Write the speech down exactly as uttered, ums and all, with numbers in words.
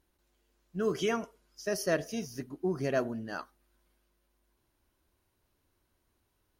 Nugi tasertit deg ugraw-nneɣ.